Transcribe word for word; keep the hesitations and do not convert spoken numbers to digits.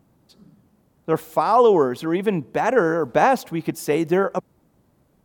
They're followers, or even better or best, we could say they're